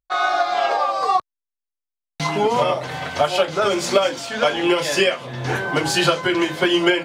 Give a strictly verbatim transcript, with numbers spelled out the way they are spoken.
À chaque punchline, allume un cierge. Même si j'appelle mes faits humains.